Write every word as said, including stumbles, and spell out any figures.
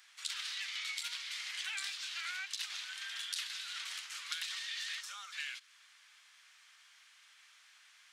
The measure of these things are there.